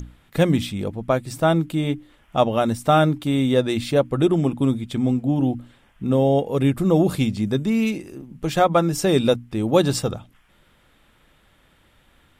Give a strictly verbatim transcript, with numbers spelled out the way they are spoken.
کم شي. او په پاکستان کې، افغانستان کې یا د ایشیا په ډیرو ملکونو کې چې مونږ ګورو نو ریټونه وخیږي. د دې په شا باندې څه علت دی، وجه څه ده؟